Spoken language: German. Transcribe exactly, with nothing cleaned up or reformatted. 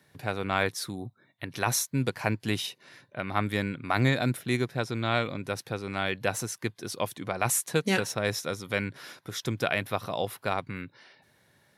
Personal zu entlasten. Bekanntlich ähm, haben wir einen Mangel an Pflegepersonal und das Personal, das es gibt, ist oft überlastet. Ja. Das heißt also, wenn bestimmte einfache Aufgaben